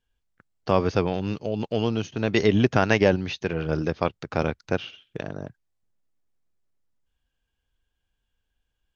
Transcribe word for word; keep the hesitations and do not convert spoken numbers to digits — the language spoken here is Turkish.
Tabii tabii onun, onun, onun üstüne bir elli tane gelmiştir herhalde farklı karakter. Yani